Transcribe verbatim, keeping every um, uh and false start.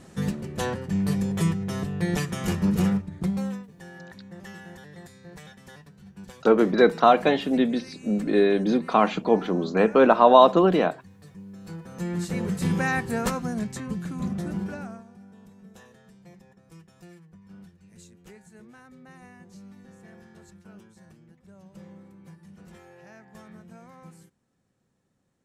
Tabii bir de Tarkan şimdi biz e, bizim karşı komşumuzda hep öyle hava atılır ya.